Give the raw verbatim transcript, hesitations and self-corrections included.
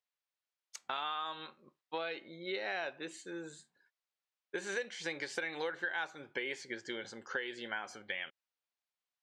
Um, but yeah, this is this is interesting considering Lord of Fear Aspen's basic is doing some crazy amounts of damage.